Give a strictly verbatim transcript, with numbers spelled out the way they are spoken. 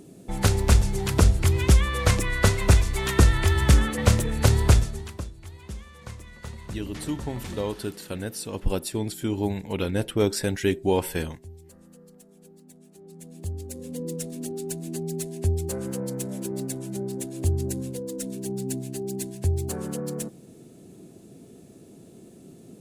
Ihre Zukunft lautet vernetzte Operationsführung oder Network-Centric Warfare.